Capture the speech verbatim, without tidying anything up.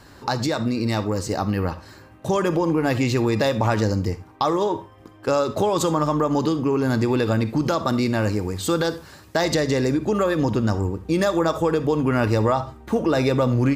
আজি আপনি ইনে আগৰাছে আপনি ৰা খৰতে বন কৰি ৰাখিছে ওইতাই বাহিৰ যাতে আৰু খৰচ মানুহ আমরা মদত গ্রোলে না দিবলে কারণে কুদা পানি না রাখি বই সো দ্যাট তাই চাই যাইলে বি কোন রবে মদত না করব ইনা গোড়া খরতে বন করে রাখি আমরা ফুক লাগে আমরা মুড়ি